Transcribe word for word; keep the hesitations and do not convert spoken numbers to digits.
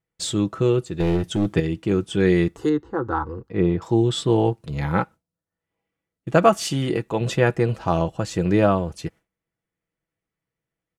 思考一个主题叫做体贴人的好所行。台北市的公车顶头发生了一